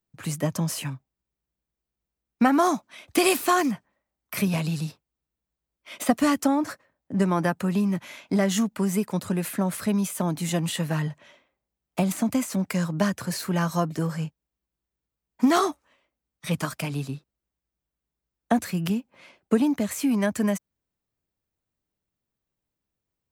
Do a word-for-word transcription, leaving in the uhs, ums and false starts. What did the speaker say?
plus d'attention. « Maman, téléphone !» cria Lily. « Ça peut attendre ?» demanda Pauline, la joue posée contre le flanc frémissant du jeune cheval. Elle sentait son cœur battre sous la robe dorée. « Non !» rétorqua Lily. Intriguée, Pauline perçut une intonation